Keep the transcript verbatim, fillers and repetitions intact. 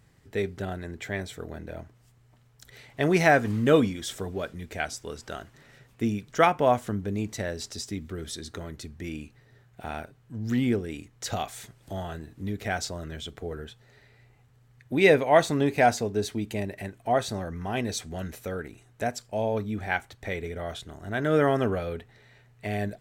they've done in the transfer window. And we have no use for what Newcastle has done. The drop-off from Benitez to Steve Bruce is going to be uh, really tough on Newcastle and their supporters. We have Arsenal-Newcastle this weekend, and Arsenal are minus one thirty. That's all you have to pay to get Arsenal. And I know they're on the road, and